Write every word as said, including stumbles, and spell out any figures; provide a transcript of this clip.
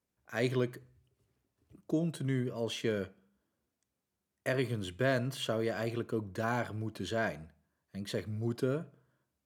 Eigenlijk continu als je ergens bent, zou je eigenlijk ook daar moeten zijn. En ik zeg moeten,